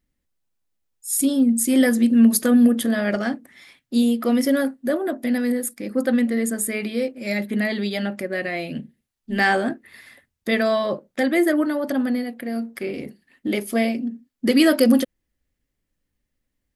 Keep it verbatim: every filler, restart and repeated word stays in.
Sí, sí, las vi, me gustó mucho, la verdad. Y como mencionas, da una pena a veces que justamente de esa serie eh, al final el villano quedara en nada, pero tal vez de alguna u otra manera creo que le fue, debido a que muchas